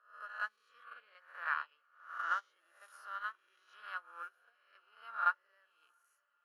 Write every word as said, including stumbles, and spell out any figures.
Durante i circoli letterari conosce di persona Virginia Woolf e William Butler Yeats.